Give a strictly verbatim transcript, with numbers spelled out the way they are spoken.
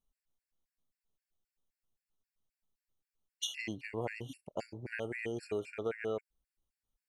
भाई, अब मैं भी यही सोच रहा था कि